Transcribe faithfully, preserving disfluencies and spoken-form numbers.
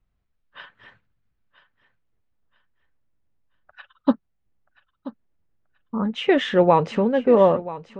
啊，确实，网球那个。